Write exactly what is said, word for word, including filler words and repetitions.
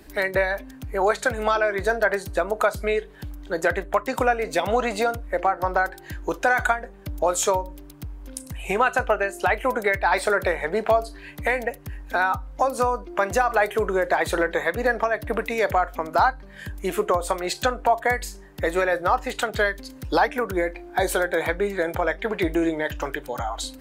and uh, a western Himalaya region, that is Jammu Kashmir, that is particularly Jammu region. Apart from that, Uttarakhand, also Himachal Pradesh likely to get isolated heavy falls, and uh, also Punjab likely to get isolated heavy rainfall activity. Apart from that, if you talk some eastern pockets as well as northeastern tracts likely to get isolated heavy rainfall activity during next twenty-four hours.